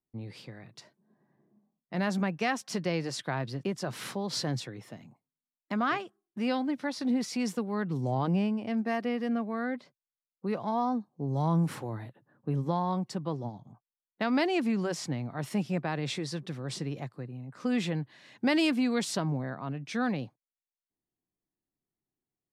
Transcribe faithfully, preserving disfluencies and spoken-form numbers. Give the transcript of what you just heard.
You hear it. And as my guest today describes it, it's a full sensory thing. Am I the only person who sees the word longing embedded in the word? We all long for it. We long to belong. Now, many of you listening are thinking about issues of diversity, equity, and inclusion. Many of you are somewhere on a journey.